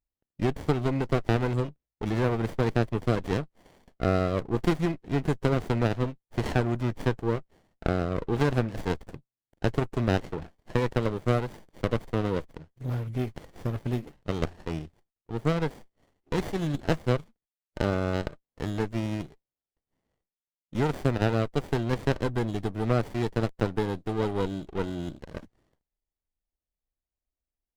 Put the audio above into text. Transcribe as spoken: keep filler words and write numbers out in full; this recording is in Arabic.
يدخل ضمن نطاق عملهم، والإجابة بالنسبة لي كانت مفاجئة. آه وكيف يمكن التواصل معهم في حال وجود شكوى آه وغيرها من أسئلتكم. أترككم مع الحوار. حياك الله أبو فارس، شرفتنا ونورتنا. الله يرضيك، شرف لي. الله يحييك. أبو فارس، إيش الأثر آه الذي يرسم على طفل نشأ ابن لدبلوماسي يتنقل بين الدول وال, وال...